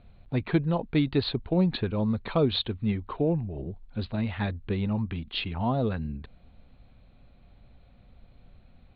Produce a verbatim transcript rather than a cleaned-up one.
They could not be disappointed on the coast of New Cornwall as they had been on Beechey Island.